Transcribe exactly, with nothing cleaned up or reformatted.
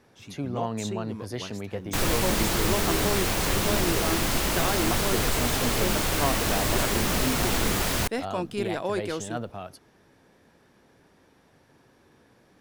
too long in one position, we get these part of that, Tehkoon kirja oikeus.